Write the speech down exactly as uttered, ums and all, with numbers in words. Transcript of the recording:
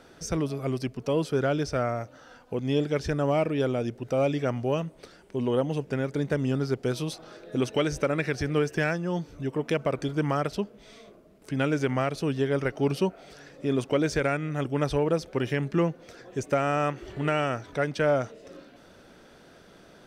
A los, a los diputados federales, a Otniel García Navarro y a la diputada Ali Gamboa, pues logramos obtener treinta millones de pesos, de los cuales estarán ejerciendo este año. Yo creo que a partir de marzo, finales de marzo, llega el recurso, y en los cuales se harán algunas obras. Por ejemplo, está una cancha